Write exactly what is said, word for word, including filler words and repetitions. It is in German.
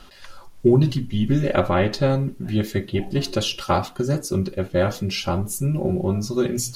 Ohne die Bibel erweitern wir vergeblich das Strafgesetz und erwerfen Schanzen um unsere Institutionen.